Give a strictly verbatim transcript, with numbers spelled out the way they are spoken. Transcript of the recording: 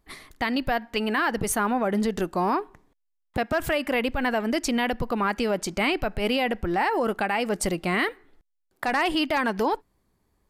தண்ணி பார்த்தீங்கன்னா அது பேசாமல் வடிஞ்சிட்ருக்கோம். பெப்பர் ஃப்ரைக்கு ரெடி பண்ணதை வந்து சின்ன அடுப்புக்கு மாற்றி வச்சுட்டேன். இப்போ பெரிய அடுப்பில் ஒரு கடாய் வச்சுருக்கேன். கடாய் ஹீட் ஆனதும்